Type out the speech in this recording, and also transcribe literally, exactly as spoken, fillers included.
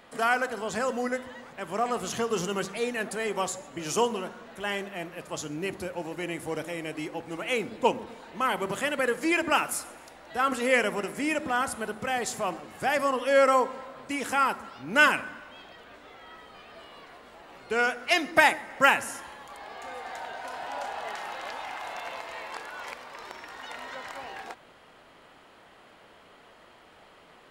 Duidelijk, het was heel moeilijk. En vooral het verschil tussen nummers één en twee was bijzonder klein. En het was een nipte overwinning voor degene die op nummer één komt. Maar we beginnen bij de vierde plaats. Dames en heren, voor de vierde plaats met een prijs van vijfhonderd euro. Die gaat naar de Impact Press.